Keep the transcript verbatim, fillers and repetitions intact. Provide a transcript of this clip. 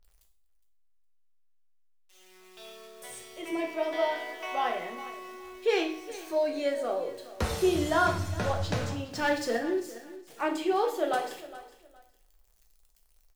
Is my brother Ryan. He is four years old. He loves watching Teen Titans, and he also likes